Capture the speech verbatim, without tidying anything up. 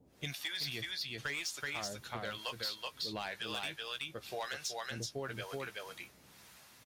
Enthusiasts, Enthusiasts praise the praise cars, the cars for their looks, for their looks reliability, reliability, performance, performance, and affordability. affordability.